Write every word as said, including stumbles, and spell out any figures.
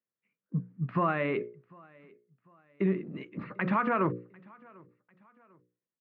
but it, I talked about a, I talked about a, I talked about a